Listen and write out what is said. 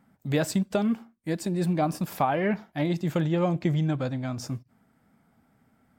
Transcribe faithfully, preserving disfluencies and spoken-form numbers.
Wer sind dann jetzt in diesem ganzen Fall eigentlich die Verlierer und Gewinner bei dem Ganzen?